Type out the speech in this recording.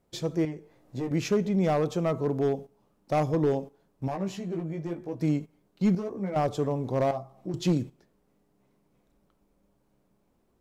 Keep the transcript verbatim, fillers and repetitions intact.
সাথে যে বিষয়টি নিয়ে আলোচনা করব তা হলো মানসিক রোগীদের প্রতি কি ধরনের আচরণ করা উচিত।